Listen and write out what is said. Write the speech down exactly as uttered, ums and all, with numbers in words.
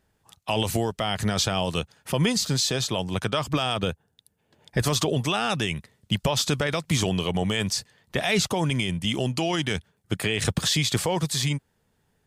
Alle voorpagina's haalden, van minstens zes landelijke dagbladen. Het was de ontlading, die paste bij dat bijzondere moment. De ijskoningin die ontdooide. We kregen precies de foto te zien